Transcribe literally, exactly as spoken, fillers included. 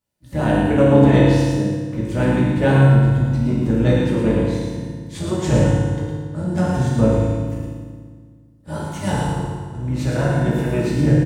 Sai, quella modeste che tra i rimpianti di tutti gli intelletti onesti sono certo andate smarrite. Al fianco, miserabile frenesia